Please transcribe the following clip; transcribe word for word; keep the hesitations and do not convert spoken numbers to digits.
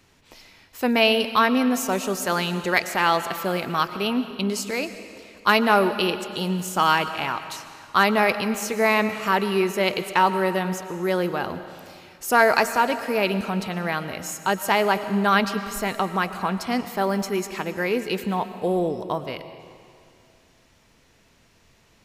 For me, I'm in the social selling, direct sales, affiliate marketing industry. I know it inside out. I know Instagram, how to use it, its algorithms really well. So I started creating content around this. I'd say like ninety percent of my content fell into these categories, if not all of it.